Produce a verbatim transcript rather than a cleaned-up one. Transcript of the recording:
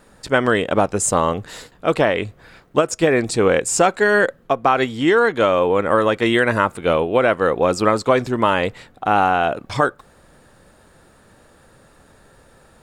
memory about this song. Okay, let's get into it. Sucker, about a year ago, or like a year and a half ago, whatever it was, when I was going through my uh, heart